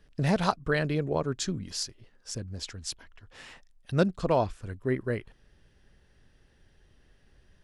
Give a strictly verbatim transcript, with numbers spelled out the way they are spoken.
"And had hot brandy and water too, you see," said Mister Inspector, and then cut off at a great rate.